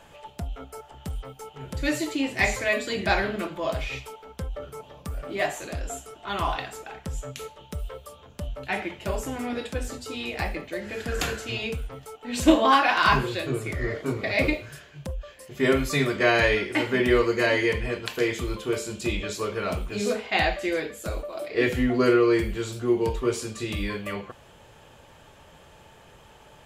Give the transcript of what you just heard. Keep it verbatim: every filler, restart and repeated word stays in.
Twisted Tea is exponentially better than a Busch. Yes, it is. On all aspects. I could kill someone with a Twisted Tea. I could drink a Twisted Tea. There's a lot of options here, okay? If you haven't seen the guy, the video of the guy getting hit in the face with a Twisted Tea, just look it up. Just, you have to, it's so funny. If you literally just Google Twisted Tea, then you'll